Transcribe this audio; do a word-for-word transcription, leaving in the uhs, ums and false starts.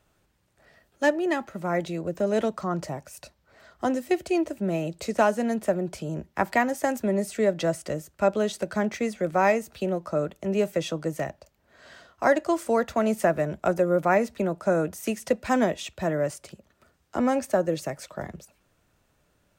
Let me now provide you with a little context. On the fifteenth of May, two thousand seventeen, Afghanistan's Ministry of Justice published the country's revised penal code in the official gazette. Article four twenty-seven of the revised penal code seeks to punish pederasty, amongst other sex crimes.